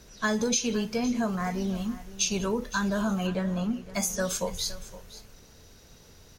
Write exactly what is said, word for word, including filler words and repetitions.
Although she retained her married name, she wrote under her maiden name, Esther Forbes.